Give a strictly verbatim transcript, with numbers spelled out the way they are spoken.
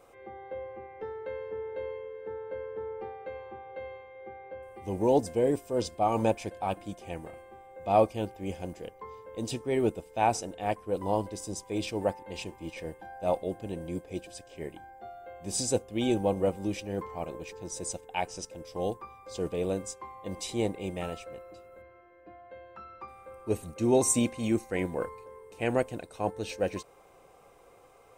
The world's very first biometric I P camera, Biocam three hundred, integrated with the fast and accurate long-distance facial recognition feature that will open a new page of security. This is a three in one revolutionary product which consists of access control, surveillance, and T N A management. With dual C P U framework, camera can accomplish registration